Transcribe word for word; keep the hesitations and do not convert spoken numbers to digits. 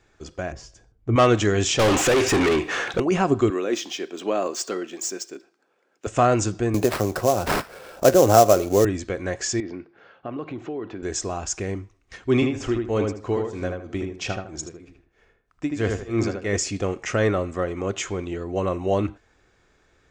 best. The manager has shown faith in me, and we have a good relationship as well, Sturridge insisted. The fans have been different class. I don't have any worries about next season. I'm looking forward to this last game. We need three points, of course, and then we'll be in Champions League. These are things I guess you don't train on very much when you're one-on-one.